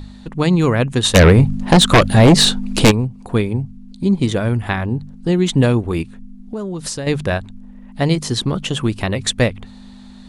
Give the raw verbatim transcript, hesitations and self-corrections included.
But when your adversary has got ace, king, queen in his own hand, there is no weak. Well, we've saved that, and it's as much as we can expect.